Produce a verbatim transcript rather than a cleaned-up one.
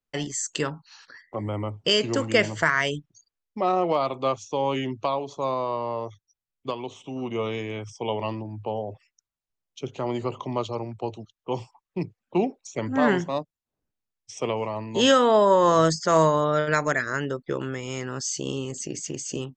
rischio. Vabbè, ma ti E tu che conviene. fai? Ma guarda, sto in pausa dallo studio e sto lavorando un po'. Cerchiamo di far combaciare un po' tutto. Tu? Stai in Mm, pausa? Stai lavorando? io sto lavorando più o meno, sì, sì, sì, sì.